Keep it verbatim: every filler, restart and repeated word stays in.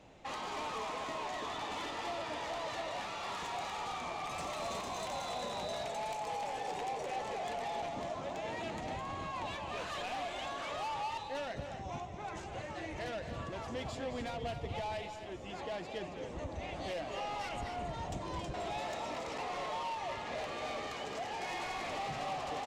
Make sure we not let the guys, these guys get there. Yeah.